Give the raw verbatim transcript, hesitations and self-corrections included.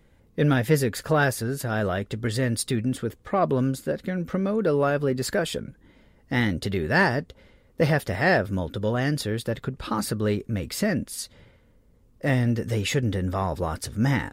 In my physics classes, I like to present students with problems that can promote a lively discussion, and to do that, they have to have multiple answers that could possibly make sense, and they shouldn't involve lots of math.